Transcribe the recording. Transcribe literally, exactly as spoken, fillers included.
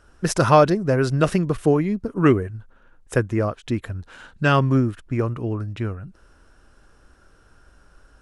"Mister Harding, there is nothing before you but ruin," said the Archdeacon, now moved beyond all endurance.